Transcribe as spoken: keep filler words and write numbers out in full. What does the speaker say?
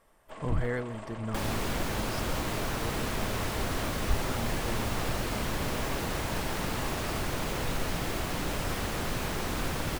O'Harley did not